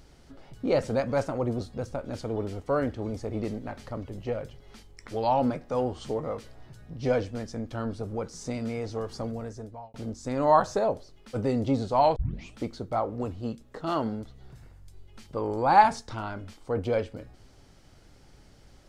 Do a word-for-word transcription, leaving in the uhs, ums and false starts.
Yeah, so that, that's not what he was, that's not necessarily what he was referring to when he said he didn't not come to judge. We'll all make those sort of judgments in terms of what sin is, or if someone is involved in sin, or ourselves. But then Jesus also speaks about when he comes the last time for judgment.